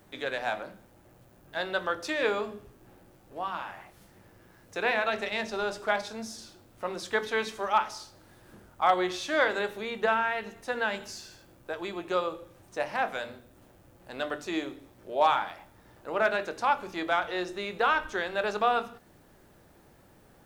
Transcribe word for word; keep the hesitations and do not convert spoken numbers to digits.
you go to heaven? And number two, why? Today, I'd like to answer those questions from the Scriptures for us. Are we sure that if we died tonight, that we would go to heaven? And number two, why? And what I'd like to talk with you about is the doctrine that is above